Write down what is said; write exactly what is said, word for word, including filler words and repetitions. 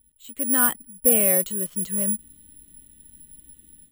She could not bear to listen to him.